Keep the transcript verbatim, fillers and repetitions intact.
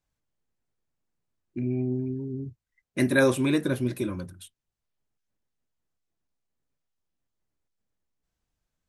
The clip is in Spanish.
Mm, entre dos mil y tres mil kilómetros.